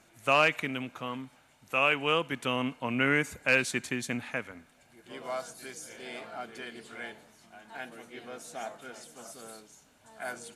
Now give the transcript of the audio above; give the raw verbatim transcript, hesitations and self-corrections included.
Thy kingdom come, thy will be done on earth as it is in heaven. Give us this day our daily bread, and forgive us our trespasses, as